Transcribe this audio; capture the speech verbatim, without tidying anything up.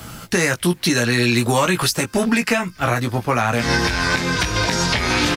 E a tutti dalle Liguori, questa è Pubblica Radio Popolare.